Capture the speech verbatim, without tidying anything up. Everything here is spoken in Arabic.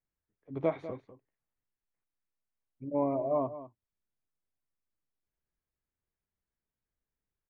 بتحصل. إن هو اه